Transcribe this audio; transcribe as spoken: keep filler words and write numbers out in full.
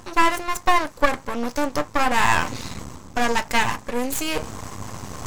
ya es más para el cuerpo, no tanto para, para la cara, pero en sí